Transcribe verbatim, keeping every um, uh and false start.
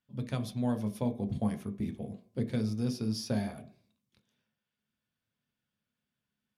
becomes more of a focal point for people because this is sad.